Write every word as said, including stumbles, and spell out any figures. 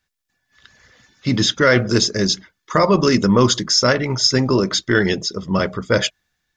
He described this as "probably the most exciting single experience of my profession".